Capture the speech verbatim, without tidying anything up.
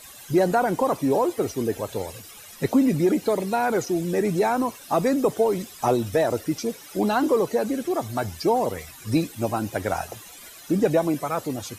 di andare ancora più oltre sull'equatore e quindi di ritornare su un meridiano avendo poi al vertice un angolo che è addirittura maggiore di novanta gradi. Quindi abbiamo imparato una seconda